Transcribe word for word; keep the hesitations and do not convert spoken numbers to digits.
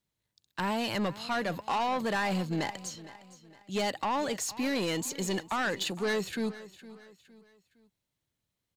I am a part of all that I have met, yet all experience is an arch wherethrough